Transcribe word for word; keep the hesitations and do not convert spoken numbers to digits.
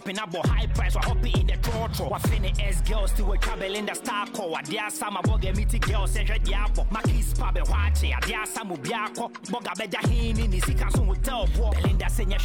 And I bought high price, I hop it in the trotro. I finna S girls to a travel in the star call. I dare some about get meeting girls and red apple. My kiss pab and watch it. I dare some biako. Boga beda hin in the sick as on hotel. Belinda senior